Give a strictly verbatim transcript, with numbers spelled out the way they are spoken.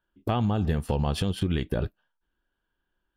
pas mal d'informations sur lesquelles